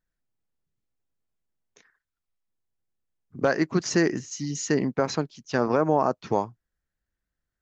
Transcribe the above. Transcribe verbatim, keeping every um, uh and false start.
Bah écoute, c'est, si c'est une personne qui tient vraiment à toi,